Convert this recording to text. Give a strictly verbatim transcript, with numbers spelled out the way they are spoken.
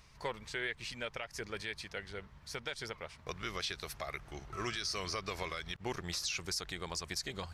Korn czy jakieś inne atrakcje dla dzieci, także serdecznie zapraszam. Odbywa się to w parku. Ludzie są zadowoleni. Burmistrz Wysokiego Mazowieckiego